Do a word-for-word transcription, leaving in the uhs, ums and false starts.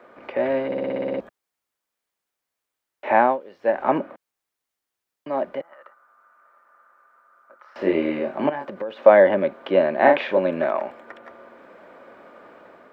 Okay. How is that? I'm not dead. Let's see. I'm gonna have to burst fire him again. Actually, no.